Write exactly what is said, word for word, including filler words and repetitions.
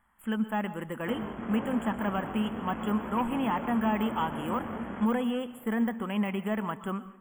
Filmfare விருதுகளில் மிதுன் சக்கரவர்த்தி மற்றும் ரோஹிணி ஆட்டங்காடி ஆகியோர் முறையே சிறந்த துணை நடிகர் மற்றும்